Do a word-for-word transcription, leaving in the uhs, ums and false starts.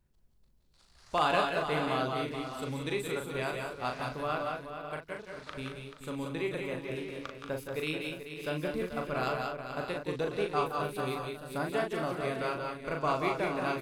ਭਾਰਤ ਅਤੇ ਮਾਲਦੀਵ ਸਮੁੰਦਰੀ ਸੁਰੱਖਿਆ, ਆਤੰਕਵਾਦ, ਕੱਟੜਪੰਥੀ, ਸਮੁੰਦਰੀ ਡਕੈਤੀ, ਤਸਕਰੀ, ਸੰਗਠਿਤ ਅਪਰਾਧ ਅਤੇ ਕੁਦਰਤੀ ਆਫ਼ਤਾਂ ਸਹਿਤ ਸਾਂਝਾ ਚੁਣੌਤੀਆਂ ਦਾ ਪ੍ਰਭਾਵੀ ਢੰਗ ਨਾਲ